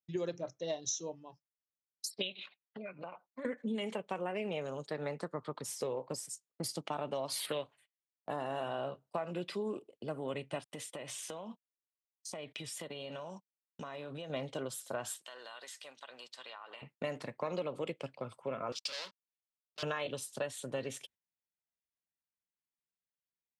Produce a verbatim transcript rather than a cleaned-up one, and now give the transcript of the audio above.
Migliore per te, insomma. Sì, guarda, mentre parlavi mi è venuto in mente proprio questo ques questo paradosso. Ehm, quando tu lavori per te stesso sei più sereno, ma hai ovviamente lo stress del rischio imprenditoriale, mentre quando lavori per qualcun altro non hai lo stress del rischio